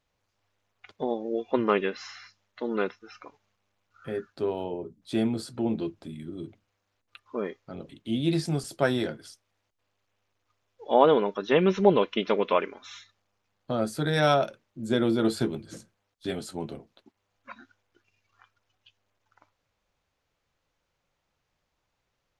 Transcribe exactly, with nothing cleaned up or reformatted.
ああ、わかんないです。どんなやつですか？えっと、ジェームス・ボンドっていう、はい。あの、イギリスのスパイ映画です。ああ、でもなんかジェームズ・ボンドは聞いたことあります。まあ、それやゼロゼロセブンです。ジェームス・ボンドのこと。